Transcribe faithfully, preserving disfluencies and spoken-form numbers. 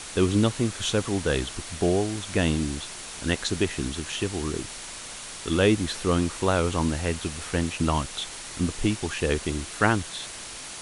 There was nothing for several days but balls, games, and exhibitions of chivalry, the ladies throwing flowers on the heads of the French knights, and the people shouting, "France!"